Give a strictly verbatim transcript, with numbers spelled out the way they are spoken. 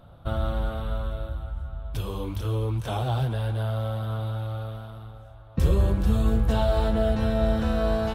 Dum dum ta na na. Dum dum ta na na.